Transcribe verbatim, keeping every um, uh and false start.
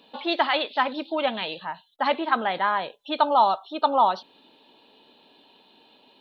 พี่จะให้จะให้พี่พูดยังไงคะจะให้พี่ทำอะไรได้พี่ต้องรอพี่ต้องรอ